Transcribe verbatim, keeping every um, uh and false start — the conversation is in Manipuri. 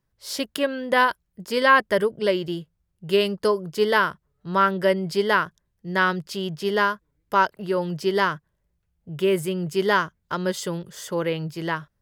ꯁꯤꯛꯀꯤꯝꯗ ꯖꯤꯂꯥ ꯇꯔꯨꯛ ꯂꯩꯔꯤ, ꯒꯦꯡꯇꯣꯛ ꯖꯤꯂꯥ, ꯃꯥꯡꯒꯟ ꯖꯤꯂꯥ, ꯅꯥꯝꯆꯤ ꯖꯤꯂꯥ, ꯄꯥꯛꯌꯣꯡ ꯖꯤꯂꯥ, ꯒꯦꯖꯤꯡ ꯖꯤꯂꯥ ꯑꯃꯁꯨꯡ ꯁꯣꯔꯦꯡ ꯖꯤꯂꯥ꯫